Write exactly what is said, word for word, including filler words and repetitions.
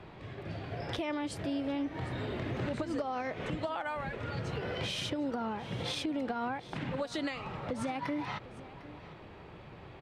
Cameron Steven. Shooting guard. Shooting guard, all right. What about you? Shooting guard. Shooting guard. What's your name? Zachary.